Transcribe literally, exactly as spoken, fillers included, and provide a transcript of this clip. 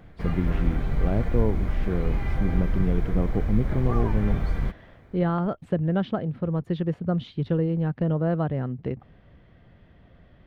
se blíží léto, už jsme tu měli tu velkou omikronovou vlnu. Já jsem nenašla informaci, že by se tam šířily nějaké nové varianty.